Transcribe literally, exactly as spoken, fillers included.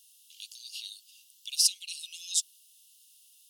I can look here, but if somebody who knows...